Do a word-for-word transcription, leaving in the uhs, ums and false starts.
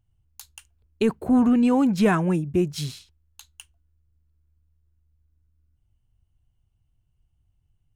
Èkuru ni oúnjẹ àwọn ìbejì.